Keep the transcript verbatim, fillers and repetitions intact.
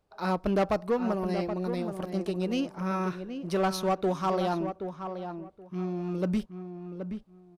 Uh, pendapat gue uh, mengenai, mengenai overthinking ini uh, jelas suatu hal yang, suatu hal yang hmm, lebih hmm, lebih